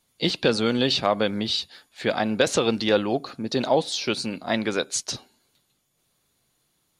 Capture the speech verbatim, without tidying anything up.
Ich persönlich habe mich für einen besseren Dialog mit den Ausschüssen eingesetzt.